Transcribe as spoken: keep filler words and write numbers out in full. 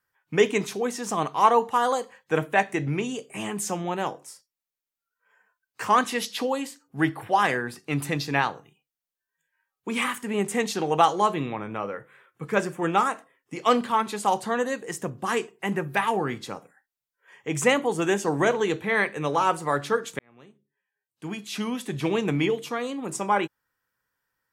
making choices on autopilot that affected me and someone else. Conscious choice requires intentionality. We have to be intentional about loving one another, because if we're not, the unconscious alternative is to bite and devour each other. Examples of this are readily apparent in the lives of our church family. Do we choose to join the meal train when somebody